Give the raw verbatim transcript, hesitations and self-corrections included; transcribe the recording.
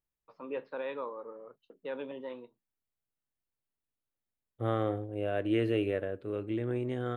मौसम भी अच्छा रहेगा और छुट्टियां भी मिल जाएंगी। हाँ यार, ये सही कह रहा है तू, अगले महीने हाँ